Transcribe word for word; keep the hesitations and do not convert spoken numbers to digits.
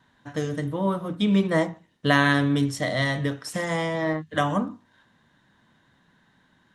từ thành phố Hồ Chí Minh này là mình sẽ được xe đón.